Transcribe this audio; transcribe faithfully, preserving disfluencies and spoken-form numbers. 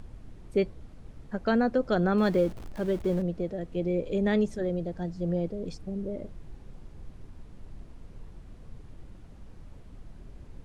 ぜ魚とか生で食べてるの見てただけで、え、何それみたいな感じで見られたりしたんで、